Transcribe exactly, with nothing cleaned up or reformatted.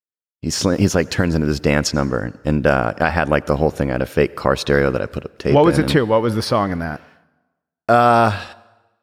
He's he's like turns into this dance number, and uh, I had like the whole thing. I had a fake car stereo that I put up tape. What was in. it to? What was the song in that? Uh,